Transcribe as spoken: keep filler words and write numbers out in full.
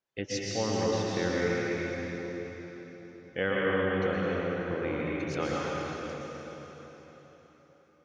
Its form is very aerodynamically designed.